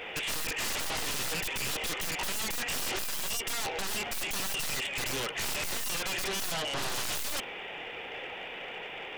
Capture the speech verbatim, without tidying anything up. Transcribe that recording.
exterior.